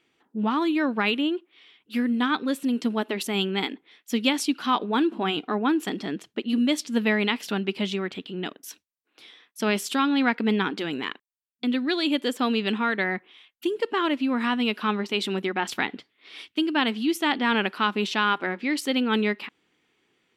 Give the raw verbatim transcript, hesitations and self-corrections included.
While you're writing, you're not listening to what they're saying then. So yes, you caught one point or one sentence, but you missed the very next one because you were taking notes. So I strongly recommend not doing that. And to really hit this home even harder, think about if you were having a conversation with your best friend. Think about if you sat down at a coffee shop or if you're sitting on your couch